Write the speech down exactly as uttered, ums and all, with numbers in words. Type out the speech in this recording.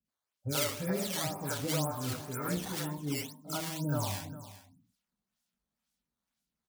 Her faith after God's restoration is unknown.